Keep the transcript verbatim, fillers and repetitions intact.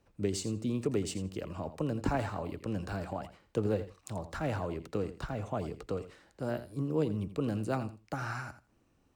袂伤甜，又袂伤咸哈，不能太好，也不能太坏，对不对？哦，太好也不对，太坏也不对，对，因为你不能让大